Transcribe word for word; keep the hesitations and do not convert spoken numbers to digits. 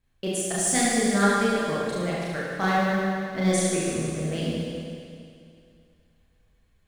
Its ascent is not difficult to an expert climber and has frequently been made.